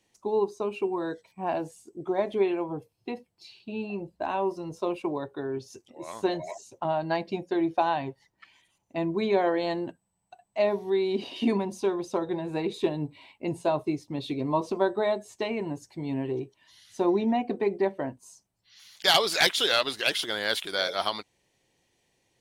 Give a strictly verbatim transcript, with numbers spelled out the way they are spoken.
School of Social Work has graduated over fifteen thousand social workers wow. since uh, nineteen thirty-five. And we are in every human service organization in Southeast Michigan. Most of our grads stay in this community. So we make a big difference. Yeah, I was actually, I was actually going to ask you that. Uh, how many